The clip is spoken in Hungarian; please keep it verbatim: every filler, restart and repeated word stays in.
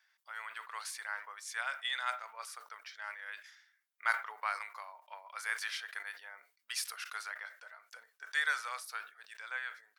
ami mondjuk rossz irányba viszi el. Én általában azt szoktam csinálni, hogy megpróbálunk a, a, az edzéseken egy ilyen biztos közeget teremteni. Tehát érezze azt, hogy, hogy ide lejövünk,